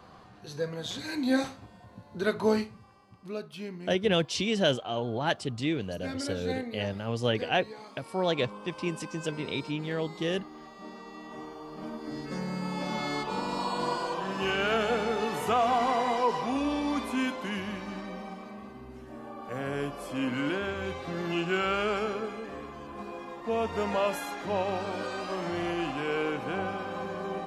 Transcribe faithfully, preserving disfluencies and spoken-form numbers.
Is Demonsenia, Dragoi, Vladimir. Like, you know, Cheese has a lot to do in that episode. And I was like, I for like a fifteen, sixteen, seventeen, eighteen year old kid.